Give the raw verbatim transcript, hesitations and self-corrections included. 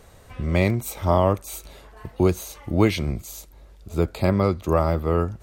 Men's hearts with visions, the camel driver